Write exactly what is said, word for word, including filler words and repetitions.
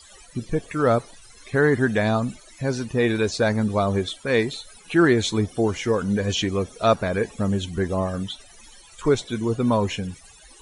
He picked her up, carried her down, hesitated a second while his face, curiously foreshortened as she looked up at it from his big arms, twisted with emotion.